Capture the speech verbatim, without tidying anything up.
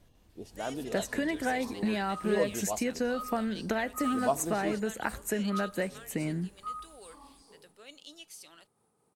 Das Königreich Neapel existierte von dreizehnhundertzwei bis achtzehnhundertsechzehn.